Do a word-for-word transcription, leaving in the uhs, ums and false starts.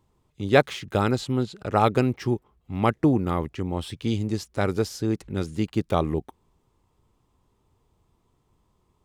یَکش گَانس منٛز راگن چھُ مٹو ناوٕچہِ موسیٖقی ہِنٛدِس طرزس سۭتۍ نزدیٖکی تعلُق۔